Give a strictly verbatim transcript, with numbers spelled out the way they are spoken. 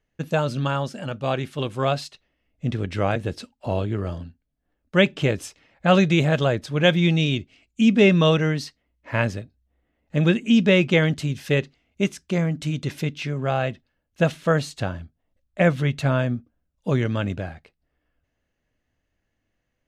A thousand miles and a body full of rust into a drive that's all your own. Brake kits, L E D headlights, whatever you need, eBay Motors has it. And with eBay Guaranteed Fit, it's guaranteed to fit your ride the first time, every time, or your money back.